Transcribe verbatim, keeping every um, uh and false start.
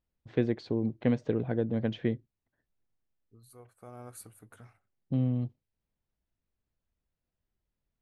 فيزيكس وكيمستري والحاجات دي ما كانش فيه. بالظبط، انا نفس الفكرة. امم